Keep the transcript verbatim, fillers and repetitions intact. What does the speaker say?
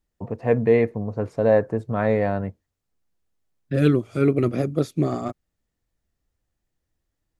بتحب ايه في المسلسلات؟ تسمع ايه يعني؟ حلو حلو، انا بحب اسمع